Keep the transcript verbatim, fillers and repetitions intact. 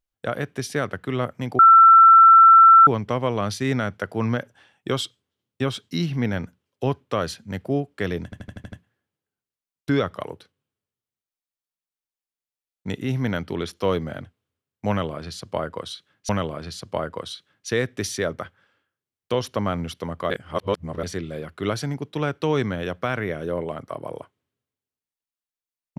ja etsiä sieltä kyllä niin kuin on tavallaan siinä, että kun me, jos, jos ihminen ottaisi ne Googlen työkalut, niin ihminen tulisi toimeen monenlaisissa paikoissa, monenlaisissa paikoissa. Se etsisi sieltä tosta männystä mä kai vesille ja kyllä se niin kuin tulee toimeen ja pärjää jollain tavalla.